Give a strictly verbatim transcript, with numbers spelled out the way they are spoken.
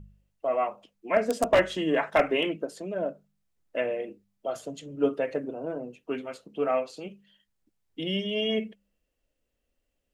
falar mais dessa parte acadêmica, assim, né? É, bastante biblioteca grande, coisa mais cultural, assim. E